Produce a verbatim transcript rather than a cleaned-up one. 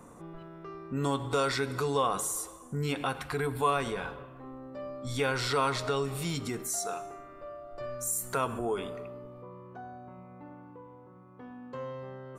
Но даже глаз не открывая, я жаждал видеться с тобой.